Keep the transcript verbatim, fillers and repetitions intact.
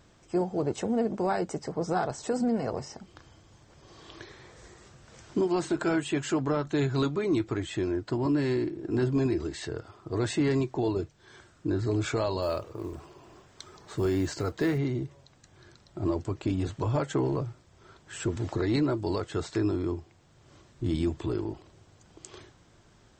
Які угоди? Чому не відбувається цього зараз? Що змінилося? Ну, власне кажучи, якщо брати глибинні причини, то вони не змінилися. Росія ніколи не залишала своєї стратегії, а навпаки її збагачувала, щоб Україна була частиною її впливу.